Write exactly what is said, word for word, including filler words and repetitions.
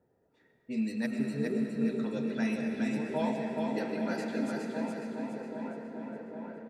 In the next minute, we cover playing playing off, yeah, we must